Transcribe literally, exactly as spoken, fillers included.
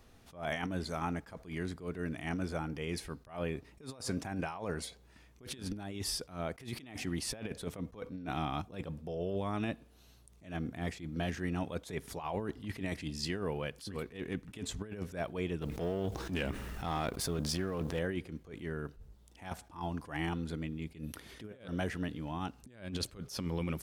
uh, Amazon a couple years ago during the Amazon days for probably, it was less than ten dollars, which is nice because uh, you can actually reset it. So if I'm putting uh, like a bowl on it and I'm actually measuring out, let's say, flour, you can actually zero it. So it, it gets rid of that weight of the bowl. Yeah. Uh, so it's zeroed there. You can put your half pound grams. I mean, you can do it for measurement you want. Yeah, and just put some aluminum